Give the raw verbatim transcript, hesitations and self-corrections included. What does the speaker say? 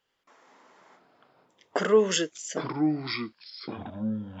кружится